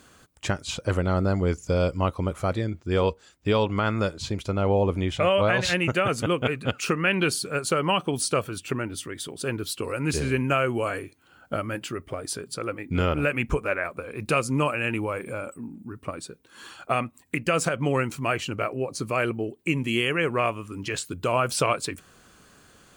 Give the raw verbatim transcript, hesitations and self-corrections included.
chats every now and then with uh, Michael McFadden, the old the old man that seems to know all of New South oh, Wales. And, and he does. Look, it, tremendous. Uh, so Michael's stuff is tremendous resource. End of story. And this yeah. is in no way uh, meant to replace it. So let me no, no. let me put that out there. It does not in any way uh, replace it. Um, it does have more information about what's available in the area rather than just the dive sites. If